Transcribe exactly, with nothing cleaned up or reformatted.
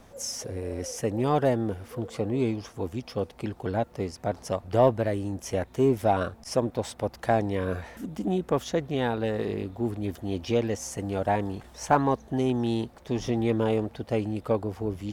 Z seniorem funkcjonuje już w Łowiczu od kilku lat. To jest bardzo dobra inicjatywa. Są to spotkania w dni powszednie, ale głównie w niedzielę z seniorami samotnymi, którzy nie mają tutaj nikogo w Łowiczu.